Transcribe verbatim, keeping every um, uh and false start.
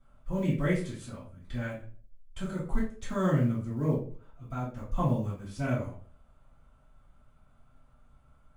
Pony braced herself, and Tad took a quick turn of the rope about the pommel of his saddle.